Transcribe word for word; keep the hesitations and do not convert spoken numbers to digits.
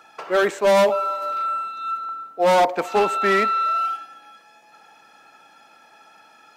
very slow, or up to full speed.